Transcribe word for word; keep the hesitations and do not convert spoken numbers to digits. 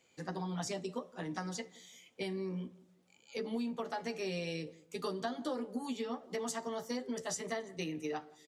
se está tomando un asiático, calentándose. Eh, es muy importante que, que con tanto orgullo demos a conocer nuestras señas de identidad.